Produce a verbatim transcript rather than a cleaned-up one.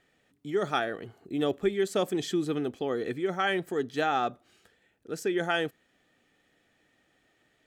you're hiring. You know, put yourself in the shoes of an employer. If you're hiring for a job, let's say you're hiring